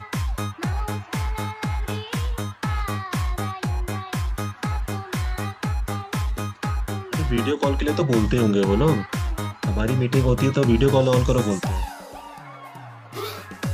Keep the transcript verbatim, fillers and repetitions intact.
Video call के लिए तो बोलते होंगे वो लोग, हमारी मीटिंग होती है तो वीडियो कॉल ऑन करो बोलते हैं।